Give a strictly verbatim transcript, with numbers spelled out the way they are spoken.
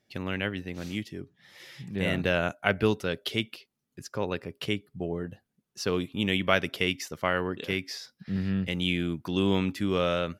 can learn everything on YouTube. Yeah. And uh, I built a cake. It's called like a cake board. So, you know, you buy the cakes, the firework yeah. cakes, mm-hmm. and you glue them to a